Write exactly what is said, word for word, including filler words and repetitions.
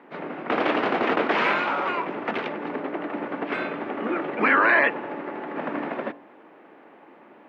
We're in!